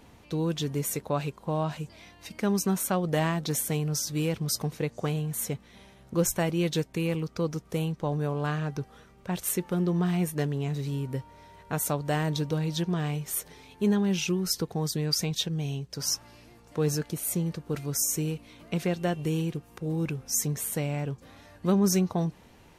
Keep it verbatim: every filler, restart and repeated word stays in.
virtude desse corre-corre, ficamos na saudade sem nos vermos com frequência. Gostaria de tê-lo todo o tempo ao meu lado, participando mais da minha vida. A saudade dói demais e não é justo com os meus sentimentos, pois o que sinto por você é verdadeiro, puro, sincero. Vamos encontrar